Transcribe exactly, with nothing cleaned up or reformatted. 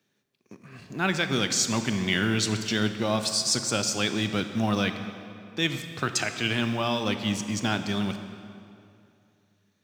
not exactly like smoke and mirrors with Jared Goff's success lately, but more like they've protected him well. Like he's he's not dealing with